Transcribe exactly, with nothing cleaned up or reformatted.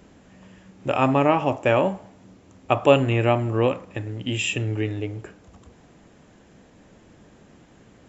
The Amara Hotel, Upper Neram Road and Yishun Green Link